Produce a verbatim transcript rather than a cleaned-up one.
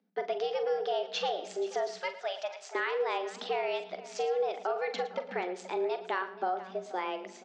But the Gigaboo gave chase, and so swiftly did its nine legs carry it that soon it overtook the prince and nipped off both his legs.